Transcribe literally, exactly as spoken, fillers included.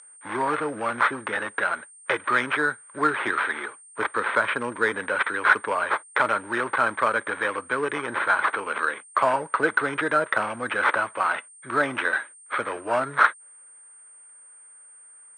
You're the ones who get it done. At Grainger, we're here for you. With professional-grade industrial supplies, count on real-time product availability and fast delivery. Call, click Grainger dot com, or just stop by. Grainger, for the ones